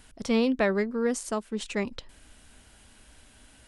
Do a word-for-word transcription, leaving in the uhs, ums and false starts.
attained by rigorous self-restraint.